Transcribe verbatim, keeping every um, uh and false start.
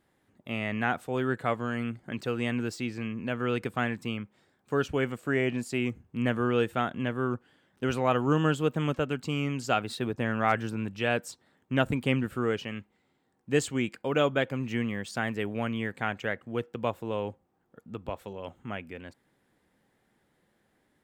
and not fully recovering until the end of the season. Never really could find a team. First wave of free agency, never really found, never, there was a lot of rumors with him with other teams, obviously with Aaron Rodgers and the Jets. Nothing came to fruition. This week, Odell Beckham Junior signs a one-year contract with the Buffalo, the Buffalo, my goodness.